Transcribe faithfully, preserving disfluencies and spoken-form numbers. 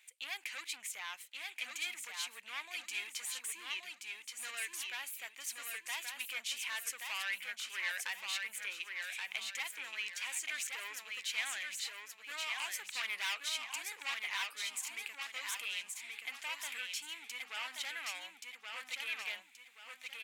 and coaching staff and, coaching and did staff what she would normally do to succeed. Do to Miller succeed. expressed that this was Miller the best weekend she had so far in her career at Michigan State and definitely tested her skills with the challenge. Miller also pointed out she didn't want the Akrons to make a close game and thought that her team did well in general. With the game again.